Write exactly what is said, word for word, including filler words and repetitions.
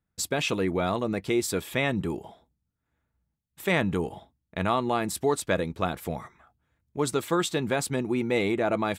especially well in the case of FanDuel. FanDuel, an online sports betting platform, was the first investment we made out of my